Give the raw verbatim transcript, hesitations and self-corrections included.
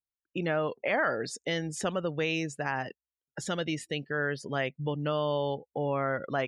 you know, errors in some of the ways that some of these thinkers like Bonneau or like